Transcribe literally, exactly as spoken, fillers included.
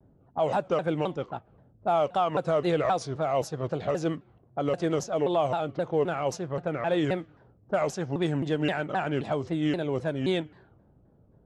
أو حتى في المنطقة قامت هذه العاصفة عاصفة الحزم التي نسأل الله أن تكون عاصفة عليهم تعصف بهم جميعا، أعني الحوثيين الوثنيين